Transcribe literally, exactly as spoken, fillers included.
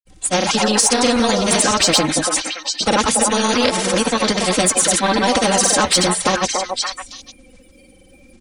Certificación de options. The possibility of lethal defense is one of the last options.